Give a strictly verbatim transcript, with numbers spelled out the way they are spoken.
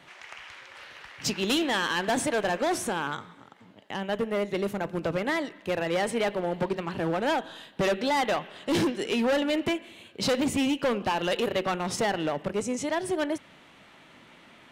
Chiquilina, anda a hacer otra cosa. Anda a atender el teléfono a punto penal, que en realidad sería como un poquito más resguardado. Pero claro, igualmente yo decidí contarlo y reconocerlo, porque sincerarse con esto...